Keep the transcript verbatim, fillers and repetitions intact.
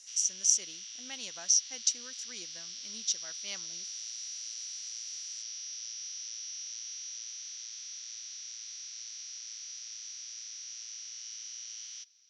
in the city, and many of us had two or three of them in each of our families.